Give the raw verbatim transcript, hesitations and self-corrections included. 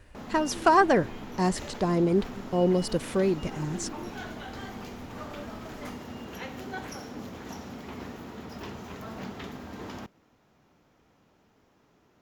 "How's Father?" asked Diamond, almost afraid to ask.